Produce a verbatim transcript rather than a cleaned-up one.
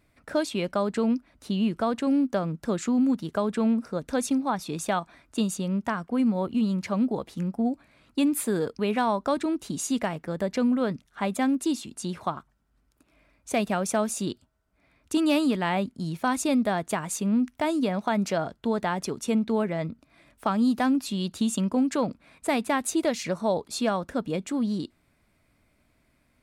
科学高中、体育高中等特殊目的高中和特性化学校进行大规模运营成果评估，因此围绕高中体系改革的争论还将继续激化。下一条消息，今年以来已发现的甲型肝炎患者多达九千多人，防疫当局提醒公众在假期的时候需要特别注意。